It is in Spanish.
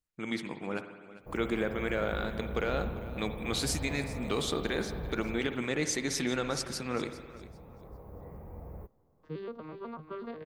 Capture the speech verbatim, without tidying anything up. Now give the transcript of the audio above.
Lo mismo, como la, creo que la primera temporada, no, no sé si tiene dos o tres, pero me vi la primera y sé que salió una más que esa no la vi.